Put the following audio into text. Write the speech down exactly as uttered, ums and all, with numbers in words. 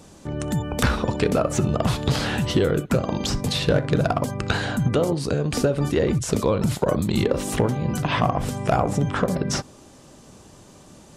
Okay, that's enough. Here it comes. Check it out. Those M seventy-eights are going for a mere three and a half thousand credits.